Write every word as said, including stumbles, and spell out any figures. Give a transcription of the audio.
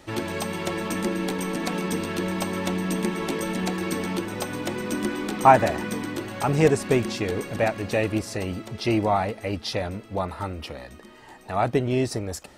Hi there, I'm here to speak to you about the J V C G Y H M one hundred. Now I've been using this